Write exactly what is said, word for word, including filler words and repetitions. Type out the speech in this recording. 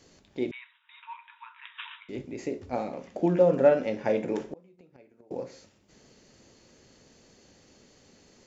Okay, okay, they said uh cool down run and hydro. What do you think hydro was?